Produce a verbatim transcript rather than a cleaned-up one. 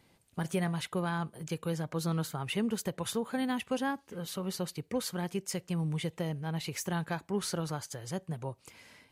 Martina Mašková, děkuji za pozornost vám všem, kdo jste poslouchali náš pořad. V souvislosti Plus vrátit se k němu můžete na našich stránkách plus rozhlas tečka cé zet nebo